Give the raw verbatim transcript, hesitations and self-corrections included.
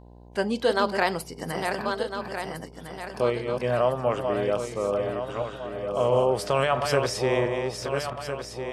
Та нито една от крайностите не е здраве. Той генерално може би аз установявам по себе си, по себе си